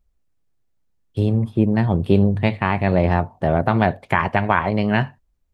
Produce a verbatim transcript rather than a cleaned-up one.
กินกินนะผมกินคล้ายๆกันเลยครับแต่ว่าต้องแบบกะจังหวะนิดนึงนะ